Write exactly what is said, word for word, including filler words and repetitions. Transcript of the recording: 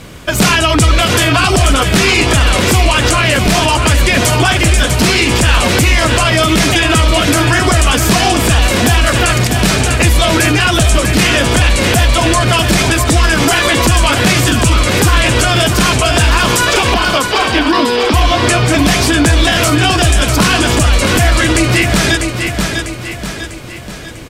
I don't know nothing, I wanna be down. So I try and pull off my skin like it's a decal. Here violins and I'm wondering where my soul's at. Matter of fact, it's loaded, now let's go get it back. At the work, I'll take this cord and wrap it till my face is blue. Tie it to the top of the house, jump on the fucking roof. Call up your connection and let them know that the time is right. Bury me deep, deep, deep, deep, deep, deep.